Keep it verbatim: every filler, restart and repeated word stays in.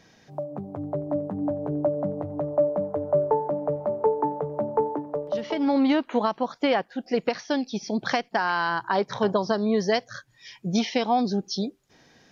Je fais de mon mieux pour apporter à toutes les personnes qui sont prêtes à, à être dans un mieux-être différents outils.